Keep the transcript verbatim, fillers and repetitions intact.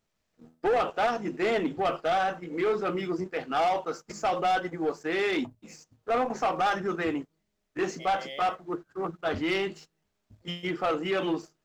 Boa tarde, Dene. Boa tarde, meus amigos internautas. Que saudade de vocês. Estava com saudade, viu, Dene? Desse bate-papo gostoso da gente, que fazíamos